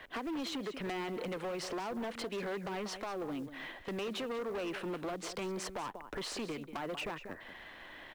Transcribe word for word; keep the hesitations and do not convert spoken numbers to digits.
Having issued the command in a voice loud enough to be heard by his following, the Major rode away from the blood-stained spot, preceded by the tracker.